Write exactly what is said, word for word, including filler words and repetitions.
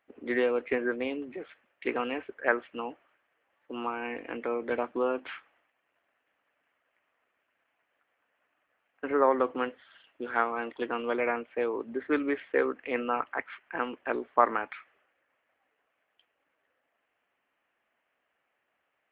Did you ever change the name? Just click on yes, else no. So my enter date of birth. This is all documents you have, and click on valid and save. This will be saved in the X M L format.